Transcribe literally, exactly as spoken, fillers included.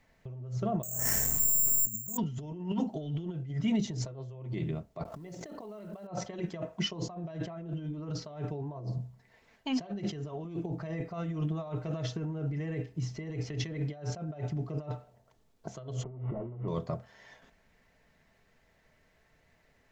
zorundasın ama bu zorunluluk olduğunu bildiğin için sana zor geliyor. Bak meslek olarak ben askerlik yapmış olsam belki aynı duygulara sahip olmazdım. Evet. Sen de keza o, o K Y K yurduna arkadaşlarını bilerek, isteyerek, seçerek gelsen belki bu kadar sana soğuk gelmez ortam.